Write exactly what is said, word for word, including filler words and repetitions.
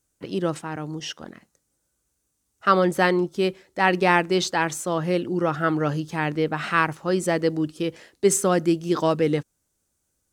ای را فراموش کند. همان زنی که در گردش در ساحل او را همراهی کرده و حرفهایی زده بود که به سادگی قابل